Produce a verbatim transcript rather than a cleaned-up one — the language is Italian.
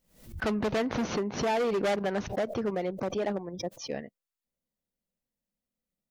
Competenze essenziali riguardano aspetti come l'empatia e la comunicazione.